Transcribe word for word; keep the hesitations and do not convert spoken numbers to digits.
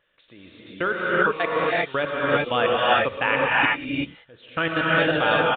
Search for X rest of life, the back as China